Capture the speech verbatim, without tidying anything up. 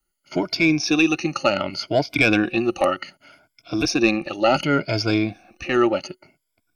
Fourteen silly-looking clowns waltzed together in the park, eliciting laughter as they pirouetted.